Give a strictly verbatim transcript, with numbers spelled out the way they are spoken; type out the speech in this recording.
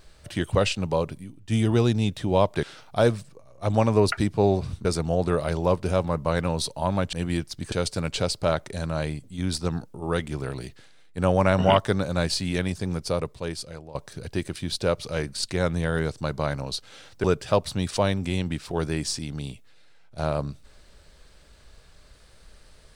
to your question about, do you really need two optics? I've, I'm one of those people, as I'm older, I love to have my binos on my, maybe it's because chest in a chest pack, and I use them regularly. You know, when I'm mm-hmm. walking and I see anything that's out of place, I look. I take a few steps, I scan the area with my binos. It helps me find game before they see me. Um,